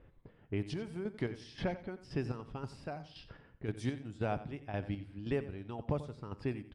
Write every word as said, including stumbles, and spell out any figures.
Et Dieu veut que chacun de ses enfants sache que Dieu nous a appelés à vivre libres et non pas se sentir